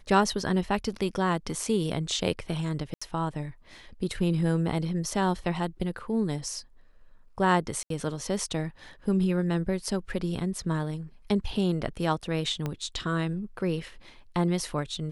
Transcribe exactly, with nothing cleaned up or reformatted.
Jos was unaffectedly glad to see and shake the hand of his father, between whom and himself there had been a coolness. Glad to see his little sister, whom he remembered so pretty and smiling, and pained at the alteration which time, grief, and misfortune